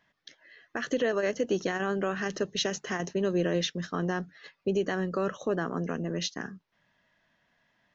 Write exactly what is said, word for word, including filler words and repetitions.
وقتی روایت دیگران را حتی پیش از تدوین و ویرایش می‌خواندم، می‌دیدم انگار خودم آن را نوشته‌ام.